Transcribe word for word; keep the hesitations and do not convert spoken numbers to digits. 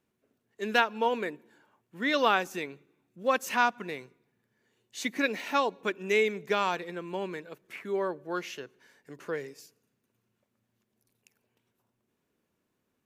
In that moment, realizing what's happening, she couldn't help but name God in a moment of pure worship and praise.